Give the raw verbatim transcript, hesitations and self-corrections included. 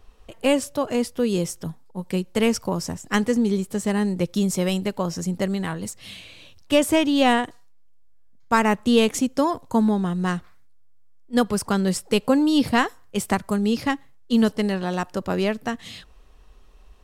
esto, esto y esto, ok, tres cosas. Antes mis listas eran de quince, veinte cosas interminables. ¿Qué sería para ti éxito como mamá? No, pues cuando esté con mi hija, estar con mi hija y no tener la laptop abierta.